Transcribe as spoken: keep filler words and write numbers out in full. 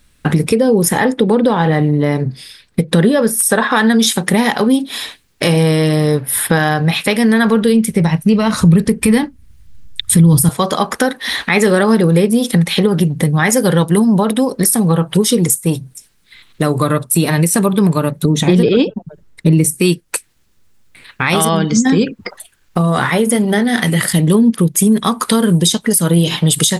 قبل كده وسألته برضو على ال- الطريقة، بس الصراحة أنا مش فاكراها قوي. آه، فمحتاجة إن أنا برضو أنت تبعتلي بقى خبرتك كده في الوصفات أكتر. عايزة أجربها لولادي، كانت حلوة جدا، وعايزة أجرب لهم برضو. لسه مجربتوش الستيك، لو جربتيه. أنا لسه برضو مجربتوش، عايزة الايه؟ أجرب الستيك. عايزة اه، إن أنا الستيك. اه عايزة إن أنا أدخل لهم بروتين أكتر بشكل صريح، مش بشكل